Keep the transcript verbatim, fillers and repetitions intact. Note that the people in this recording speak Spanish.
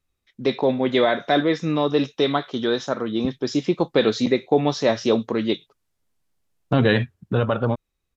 de cómo llevar, tal vez no del tema que yo desarrollé en específico, pero sí de cómo se hacía un proyecto. Ok, de la parte más.